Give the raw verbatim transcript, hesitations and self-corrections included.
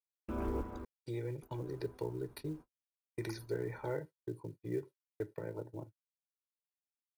Even only the public key, it is very hard to compute the private one.